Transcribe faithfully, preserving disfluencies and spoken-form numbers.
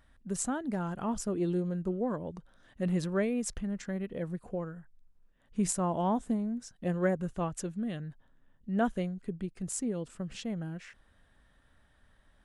The sun god also illumined the world, and his rays penetrated every quarter. He saw all things and read the thoughts of men. Nothing could be concealed from Shamash.